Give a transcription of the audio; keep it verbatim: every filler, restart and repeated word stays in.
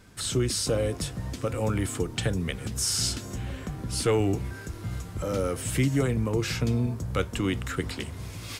suicide, but only for ten minutes. So uh, feel your emotion, but do it quickly.